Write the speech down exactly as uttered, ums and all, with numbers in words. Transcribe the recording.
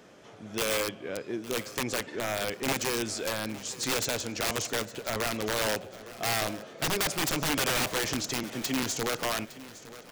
the uh, like things like uh, images and C S S and JavaScript around the world. Um, I think that's been something that our operations team continues to work on.